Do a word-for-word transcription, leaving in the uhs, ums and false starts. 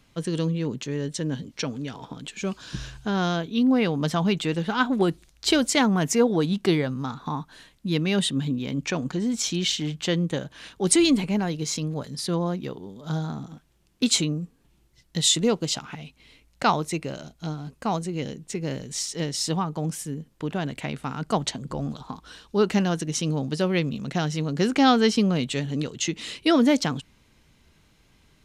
这个东西我觉得真的很重要哈，就是说呃，因为我们常会觉得说啊，我就这样嘛，只有我一个人嘛哈，也没有什么很严重。可是其实真的，我最近才看到一个新闻，说有呃一群呃十六个小孩告这个呃告这个这个呃石化公司不断的开发，告成功了哈。我有看到这个新闻，我不知道瑞敏有没有看到新闻，可是看到这新闻也觉得很有趣，因为我们在讲。